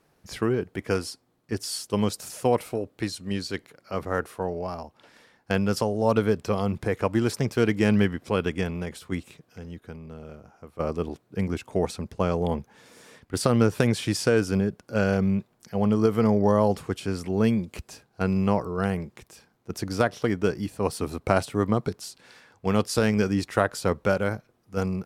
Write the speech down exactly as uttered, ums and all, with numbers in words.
through it because it's the most thoughtful piece of music I've heard for a while. And there's a lot of it to unpick. I'll be listening to it again, maybe play it again next week, and you can uh, have a little English course and play along. But some of the things she says in it, um, I want to live in a world which is linked and not ranked. That's exactly the ethos of the Pastor of Muppets. We're not saying that these tracks are better than